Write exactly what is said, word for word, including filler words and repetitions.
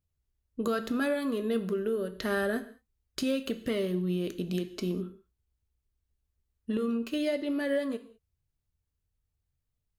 Got ma rangine bulu otara tye ki pee i wiye idye tim. Lum ki yadi ma rangi